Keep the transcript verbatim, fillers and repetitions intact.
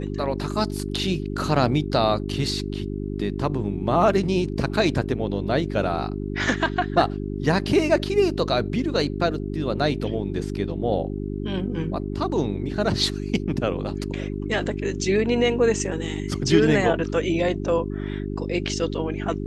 だろう、高槻から見た景色って多分周りに高い建物ないからまあ夜景が綺麗とかビルがいっぱいあるっていうのはないと思うんですけども、うんうん、まあ、多分見晴らしはいいんだろうなと。いやだけどじゅうにねんごですよね。じゅうねんあると意外とこう駅とともに発